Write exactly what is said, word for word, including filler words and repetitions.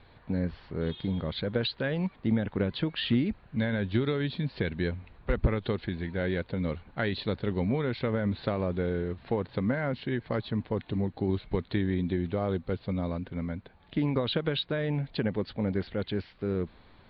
Kinga Sebestein, Dimir Kurachuk și Nena Đurović în Serbia. Preparator fizic, da, e tenor. Aici la Târgu Mureș avem sala de forță mea și facem foarte mult cu sportivi individuali, personal antrenamente. Kinga Sebestein, ce ne poți spune despre acest